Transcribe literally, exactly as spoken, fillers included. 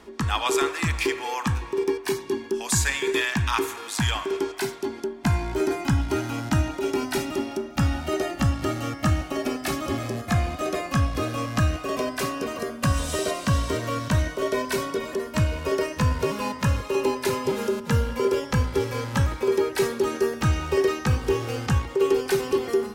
نوازنده کیبورد حسین افروزیان.